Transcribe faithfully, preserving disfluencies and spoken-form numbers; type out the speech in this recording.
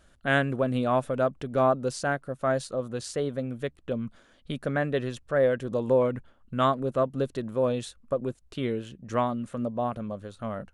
And when he offered up to God the sacrifice of the saving victim, he commended his prayer to the Lord, not with uplifted voice, but with tears drawn from the bottom of his heart.